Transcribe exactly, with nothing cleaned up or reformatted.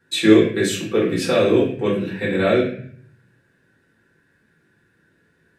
El servicio es supervisado por el General